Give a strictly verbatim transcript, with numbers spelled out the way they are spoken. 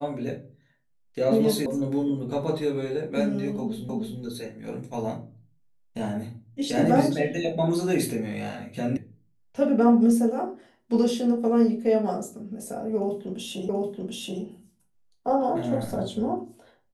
bile yazması Evet. burnunu burnunu kapatıyor böyle. Ben diyor kokusunu Hmm. kokusunu da sevmiyorum falan. Yani İşte yani bizim evde bence yapmamızı da istemiyor yani. Kendi tabii ben mesela bulaşığını falan yıkayamazdım. Mesela yoğurtlu bir şey, yoğurtlu bir şey. Ama çok Ha. saçma.